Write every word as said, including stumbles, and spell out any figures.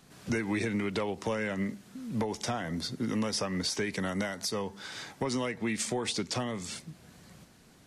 that we hit into a double play on both times, unless I'm mistaken on that. So it wasn't like we forced a ton of